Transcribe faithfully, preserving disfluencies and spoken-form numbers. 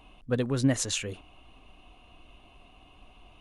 but it was necessary.